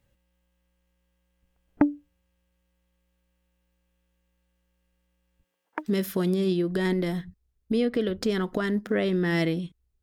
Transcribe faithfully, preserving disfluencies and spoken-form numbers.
Me pwonye i Uganda miyo ki lutino kwan praimari.